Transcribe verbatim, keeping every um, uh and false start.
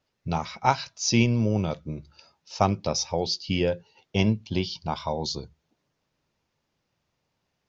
Nach achtzehn Monaten fand das Haustier endlich nach Hause.